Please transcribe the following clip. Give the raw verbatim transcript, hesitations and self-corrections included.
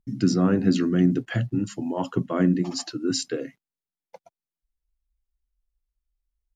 design has remained the pattern for marker bindings to this day.